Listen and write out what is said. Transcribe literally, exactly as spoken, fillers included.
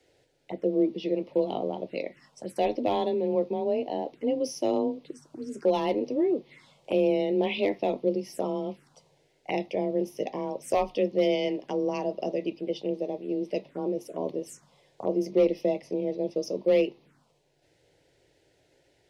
at the root because you're going to pull out a lot of hair. So I started at the bottom and worked my way up, and it was so, just, I was just gliding through. And my hair felt really soft after I rinsed it out, softer than a lot of other deep conditioners that I've used that promise all this, all these great effects, and your hair's going to feel so great.